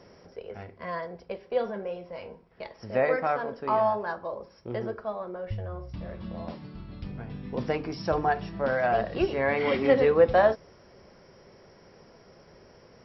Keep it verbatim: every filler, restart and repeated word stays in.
Right. And it feels amazing. Yes, it's it very works powerful on tool all you have. levels, mm-hmm. physical, emotional, spiritual. Right. Well, thank you so much for uh, sharing what you do with us.